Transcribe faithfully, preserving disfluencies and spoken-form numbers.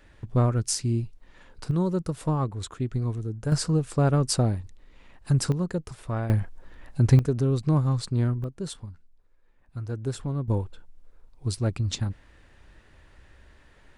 out at sea, to know that the fog was creeping over the desolate flat outside, and to look at the fire and think that there was no house near but this one, and that this one a boat, was like enchantment.